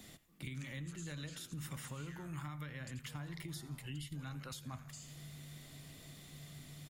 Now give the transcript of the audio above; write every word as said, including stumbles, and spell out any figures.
Gegen Ende der letzten Verfolgung habe er in Chalkis in Griechenland das Map.